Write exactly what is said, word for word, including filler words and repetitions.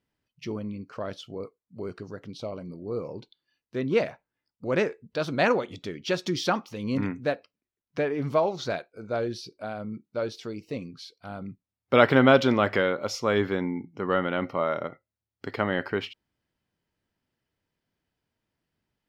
joining in Christ's work, work of reconciling the world, then yeah, whatever, doesn't matter what you do, just do something in mm. that that involves that those um, those three things. Um, but I can imagine like a, a slave in the Roman Empire becoming a Christian.